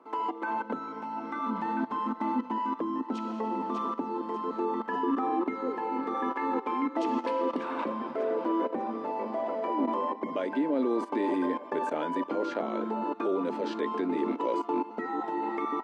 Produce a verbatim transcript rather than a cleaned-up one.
Bei gemalos punkt de bezahlen Sie pauschal, ohne versteckte Nebenkosten.